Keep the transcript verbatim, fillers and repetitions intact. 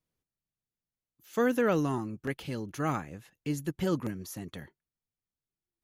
Further along Brickhill Drive is the Pilgrims Centre.